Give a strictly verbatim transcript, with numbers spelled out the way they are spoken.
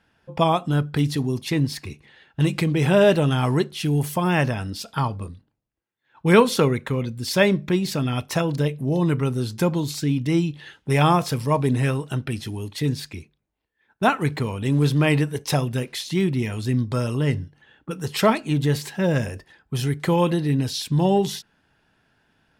partner Peter Wilczynski, and it can be heard on our Ritual Fire Dance album. We also recorded the same piece on our Teldec Warner Brothers double C D, The Art of Robin Hill and Peter Wilczynski. That recording was made at the Teldec Studios in Berlin, but the track you just heard was recorded in a small